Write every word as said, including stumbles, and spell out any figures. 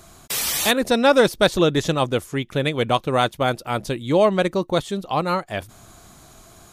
And it's another special edition of the Free Clinic where Doctor Rajbans answered your medical questions on our F.